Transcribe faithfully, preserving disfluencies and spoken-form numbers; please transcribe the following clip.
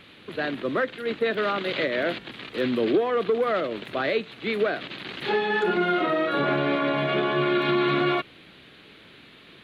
And the Mercury Theater on the Air in The War of the Worlds by H G Wells.